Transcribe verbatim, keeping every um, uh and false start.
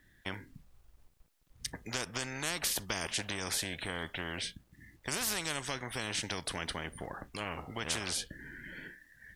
that the next batch of D L C characters, because this isn't gonna fucking finish until twenty twenty-four, oh, which yeah. is